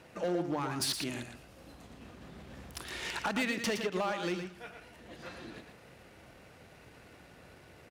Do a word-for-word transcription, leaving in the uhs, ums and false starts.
old wineskin. I didn't take it lightly.